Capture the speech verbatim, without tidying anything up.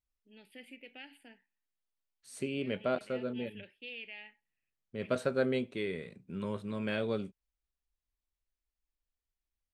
No sé si te pasa, de Sí, que me como que te pasa da como también. flojera. Me pasa también que no, no me hago el